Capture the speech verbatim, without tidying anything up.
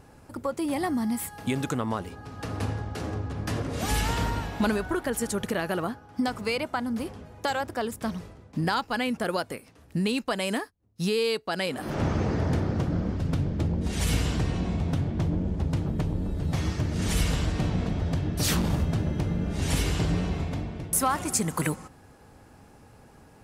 కాకపోతే ఎలా మానస్? ఎందుకు నమ్మాలి? మనం ఎప్పుడు కలిసే చోటుకి రాగలవా? నాకు వేరే పనుంది, తర్వాత కలుస్తాను. నా పనైన తర్వాతే నీ పనైనా ఏ పనైనా. స్వాతి చినుకులు.